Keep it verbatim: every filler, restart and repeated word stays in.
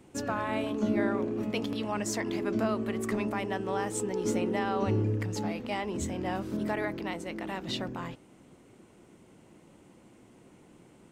It's by and you're thinking you want a certain type of boat, but it's coming by nonetheless, and then you say no, and it comes by again, and you say no. You gotta recognize it, gotta have a sharp eye.